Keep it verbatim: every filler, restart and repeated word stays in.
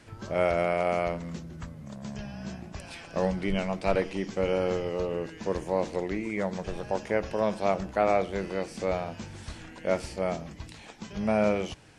a Undina não estar aqui para pôr voz ali ou uma coisa qualquer, pronto, há um bocado às vezes essa, essa mas